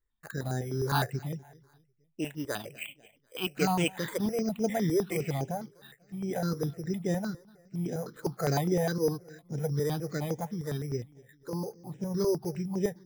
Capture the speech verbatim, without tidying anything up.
कराई, हाँ ठीक है। एक ही गाने गाएंगे, एक हाँ जैसे एक नहीं नहीं, मतलब मैं ये सोच रहा था कि बेसिकली क्या है ना कि अ, जो कढ़ाई है यार वो मतलब मेरे यहाँ जो कढ़ाई है वो काफी जली है, तो उसमें मतलब कुकिंग मुझे